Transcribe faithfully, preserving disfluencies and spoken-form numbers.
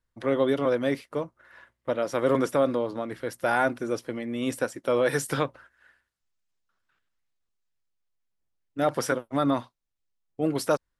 compró el gobierno de México para saber dónde estaban los manifestantes, las feministas y todo esto. No, pues hermano, un gustazo.